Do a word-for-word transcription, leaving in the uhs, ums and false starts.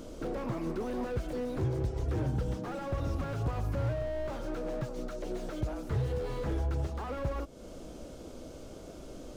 I'm doing my thing. Yeah. All I want is my parfait. All I want.